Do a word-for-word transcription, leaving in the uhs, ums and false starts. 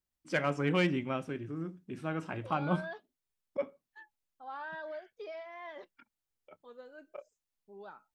讲了谁会赢嘛，所以你是你是那个裁判哦。哇，我的天，我真是服啊！